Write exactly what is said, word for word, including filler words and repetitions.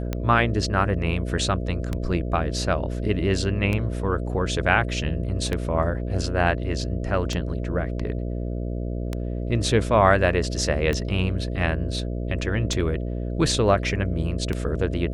Mind is not a name for something complete by itself. It is a name for a course of action insofar as that is intelligently directed. Insofar, that is to say, as aims, ends, enter into it, with selection of means to further the